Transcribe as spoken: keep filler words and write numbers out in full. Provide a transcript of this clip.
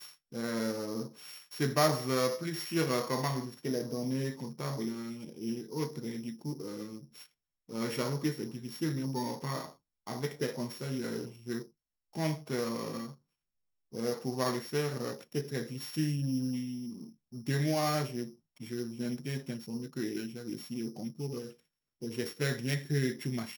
euh, se base euh, plus sur euh, comment enregistrer les données comptables euh, et autres. Et du coup, euh, euh, j'avoue que c'est difficile, mais bon, pas, avec tes conseils, euh, je compte euh, euh, pouvoir le faire. Euh, Peut-être d'ici deux mois, je, je viendrai t'informer que j'ai réussi au concours. Euh, J'espère bien que tout marche.